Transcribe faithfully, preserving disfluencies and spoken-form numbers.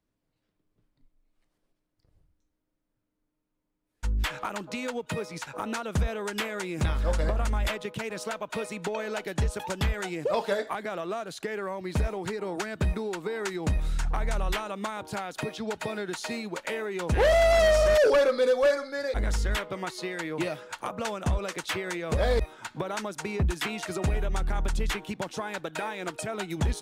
I don't deal with pussies, I'm not a veterinarian. Nah, okay. But I might educate and slap a pussy boy like a disciplinarian. Okay. I got a lot of skater homies that'll hit a ramp and do a varial. I got a lot of mob ties, put you up under the sea with Ariel. Woo! Wait a minute, wait a minute. I got syrup in my cereal. Yeah. I blow an O like a Cheerio. Hey. But I must be a disease, cause the weight of my competition keep on trying but dying. I'm telling you, this